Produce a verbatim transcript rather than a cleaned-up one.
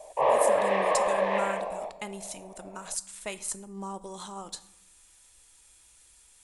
It's not in me to go mad about anything with a masked face and a marble heart.